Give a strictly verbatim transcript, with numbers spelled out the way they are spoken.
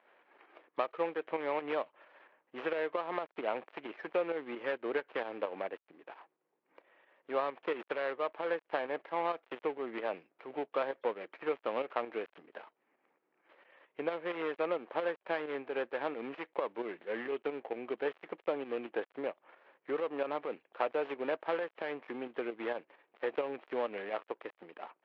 마크롱 대통령은요, 이스라엘과 하마스 양측이 휴전을 위해 노력해야 한다고 말했습니다. 이와 함께 이스라엘과 팔레스타인의 평화 지속을 위한 두 국가 해법의 필요성을 강조했습니다. 이날 회의에서는 팔레스타인인들에 대한 음식과 물, 연료 등 공급의 시급성이 논의됐으며 유럽연합은 가자지군의 팔레스타인 주민들을 위한 재정 지원을 약속했습니다.